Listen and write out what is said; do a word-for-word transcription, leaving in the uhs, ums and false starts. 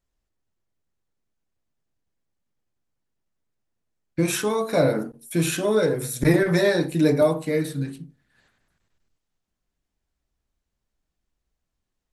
Fechou, cara. Fechou. é. Venha ver que legal que é isso daqui.